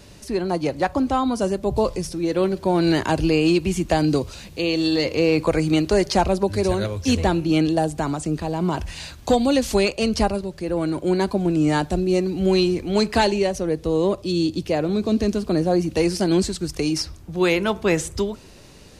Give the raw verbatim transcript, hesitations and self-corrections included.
Estuvieron ayer, ya contábamos hace poco, estuvieron con Arley visitando el eh, corregimiento de Charras Boquerón, Charras Boquerón y también Las Damas en Calamar. ¿Cómo le fue en Charras Boquerón? Una comunidad también muy muy cálida sobre todo, y, y quedaron muy contentos con esa visita y esos anuncios que usted hizo. Bueno, pues tú